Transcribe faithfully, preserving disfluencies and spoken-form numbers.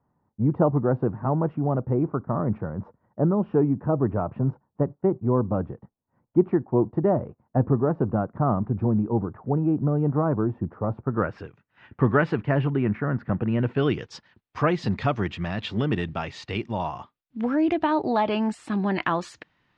You tell Progressive how much you want to pay for car insurance, and they'll show you coverage options that fit your budget. Get your quote today at Progressive dot com to join the over twenty-eight million drivers who trust Progressive. Progressive Casualty Insurance Company and Affiliates. Price and coverage match limited by state law. Worried about letting someone else